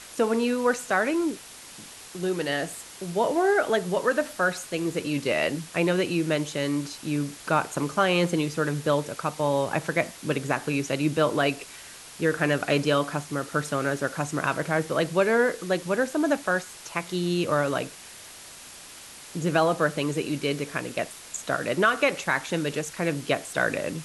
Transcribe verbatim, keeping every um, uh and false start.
So when you were starting Luminous, what were like what were the first things that you did? I know that you mentioned you got some clients and you sort of built a couple, I forget what exactly you said. You built like your kind of ideal customer personas or customer avatars, but like what are like what are some of the first techie or like developer things that you did to kind of get started? Not get traction, but just kind of get started.